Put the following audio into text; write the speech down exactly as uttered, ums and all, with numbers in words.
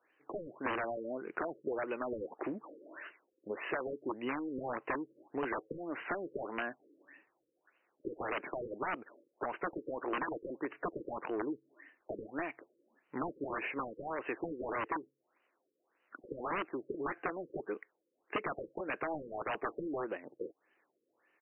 considérablement leur coût. Ça va être bien monté. Moi, je pense sincèrement que ça va être favorable. Ton stock est contrôlé, la qualité de stock est contrôlée. Tabarnak. Moi, pour un cimenteur, c'est ça que je vais arrêter. C'est vrai que c'est exactement ce que tu sais, quand on fait, mettons, on va passer, moi, ben,